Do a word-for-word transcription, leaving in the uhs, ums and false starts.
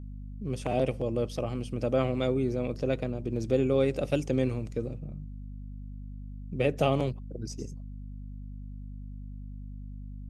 مش عارف والله بصراحة، مش متابعهم قوي زي ما قلت لك. انا بالنسبة لي اللي هو ايه، اتقفلت منهم كده، ف- بعدت عنهم خالص يعني.